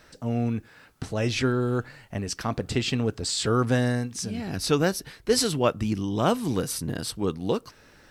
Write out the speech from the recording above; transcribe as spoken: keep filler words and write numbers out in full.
own pleasure and his competition with the servants. And... Yeah, so that's this is what the lovelessness would look like.